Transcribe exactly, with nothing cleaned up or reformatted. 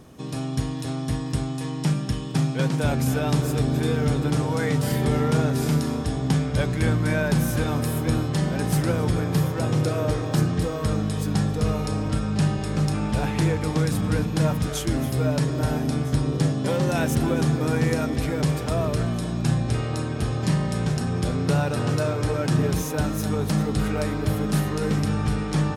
A dark sounds appeared and waits for us. A gloomy eyed something, and it's roaming from door to door to door. I hear the whispering of the truth at night, the last with my unkept heart. And I don't know what your sense was proclaiming for free.